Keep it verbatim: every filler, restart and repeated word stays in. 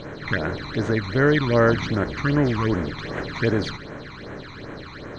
is a very large nocturnal rodent that is